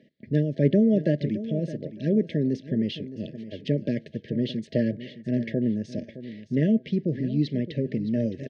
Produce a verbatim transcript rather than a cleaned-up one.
Now, if I don't want that to be possible, I would turn this permission off. I've jumped back to the Permissions tab, and I'm turning this off. Now people who use my token know that